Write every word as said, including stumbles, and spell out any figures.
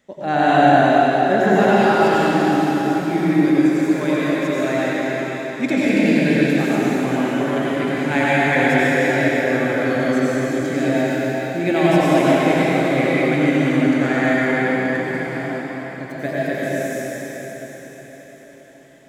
Uh, there's a lot of options you with this deployment. So like, you can pick any of the responses you want, or you can pick a higher or E T F. You can also like pick okay, when you want to try its benefits.